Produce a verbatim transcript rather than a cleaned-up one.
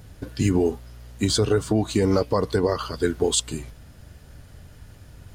Activo y se refugia en la parte baja del bosque.